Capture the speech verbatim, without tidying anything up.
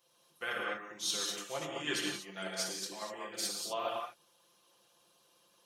veteran who served twenty years with the United States Army in the supply